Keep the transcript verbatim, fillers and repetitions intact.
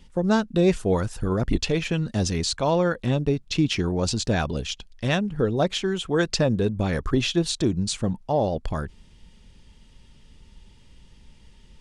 From that day forth, her reputation as a scholar and a teacher was established, and her lectures were attended by appreciative students from all parts.